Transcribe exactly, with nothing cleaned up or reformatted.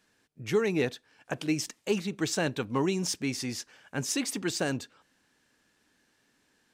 During it, at least eighty percent of marine species and sixty percent